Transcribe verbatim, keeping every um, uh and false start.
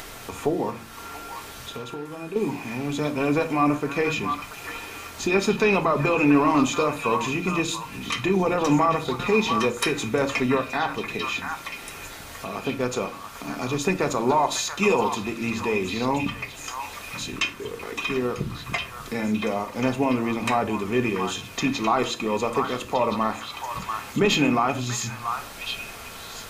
a four. So that's what we're gonna do. And there's that, there's that modification. See, that's the thing about building your own stuff, folks, is you can just do whatever modification that fits best for your application. Uh, I think that's a, I just think that's a lost skill to these days, you know? Let's see, right here. And, uh, and that's one of the reasons why I do the videos, to teach life skills. I think that's part of my mission in life, is just